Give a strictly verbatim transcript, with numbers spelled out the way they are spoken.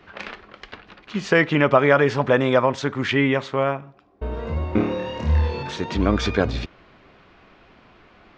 Qui c'est qui n'a pas regardé son planning avant de se coucher hier soir? C'est une langue super difficile.